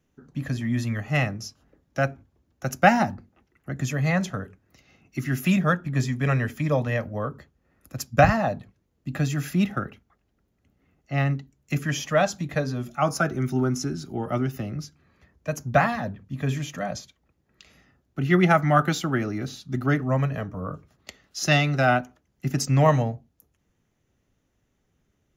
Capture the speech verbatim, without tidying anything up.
because you're using your hands, that that's bad, right? Because your hands hurt. If your feet hurt because you've been on your feet all day at work, that's bad because your feet hurt. And if you're stressed because of outside influences or other things, that's bad because you're stressed. But here we have Marcus Aurelius, the great Roman emperor, saying that if it's normal